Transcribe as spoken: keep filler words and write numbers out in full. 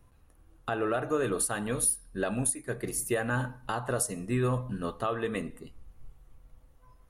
A lo largo de los años, la música cristiana ha trascendido notablemente.